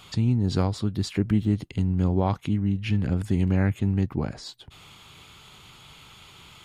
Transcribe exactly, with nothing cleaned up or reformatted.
vaccine is also distributed in Milwaukee region of the American Midwest.